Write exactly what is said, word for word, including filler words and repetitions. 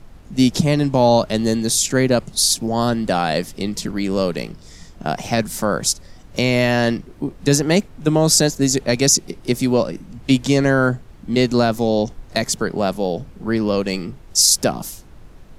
the cannonball and then the straight-up swan dive into reloading uh, head first. And does it make the most sense? These, I guess, if you will, beginner, mid-level, expert level reloading stuff.